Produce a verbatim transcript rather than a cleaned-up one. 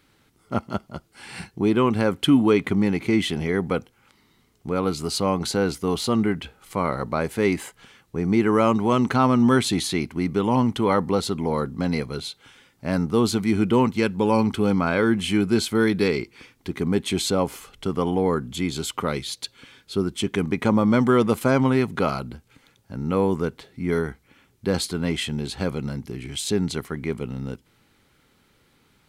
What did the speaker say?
We don't have two-way communication here, but, well, as the song says, though sundered far by faith, we meet around one common mercy seat. We belong to our blessed Lord, many of us, and those of you who don't yet belong to him, I urge you this very day to commit yourself to the Lord Jesus Christ so that you can become a member of the family of God and know that your destination is heaven and that your sins are forgiven and that